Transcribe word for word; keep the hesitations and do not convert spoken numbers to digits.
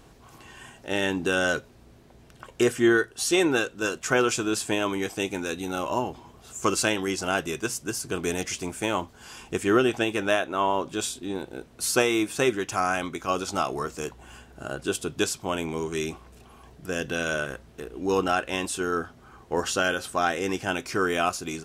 And uh, if you're seeing the, the trailers to this film and you're thinking that, you know, oh, for the same reason I did, this this is going to be an interesting film. If you're really thinking that and all, just you know, save save your time, because it's not worth it. Uh, just a disappointing movie that uh, will not answer or satisfy any kind of curiosities